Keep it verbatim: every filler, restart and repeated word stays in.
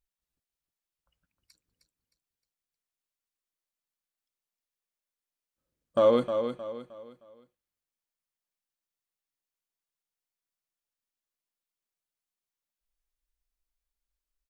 Ah ouais? Ah ouais? Ah ouais? Ah ouais? Ah ouais?